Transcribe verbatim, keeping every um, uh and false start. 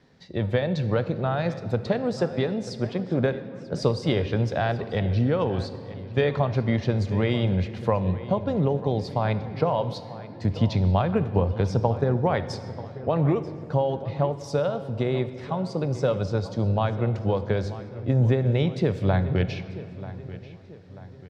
The event recognized the ten recipients, which included associations and N G Os. Their contributions ranged from helping locals find jobs to teaching migrant workers about their rights. One group, called HealthServe, gave counseling services to migrant workers in their native language.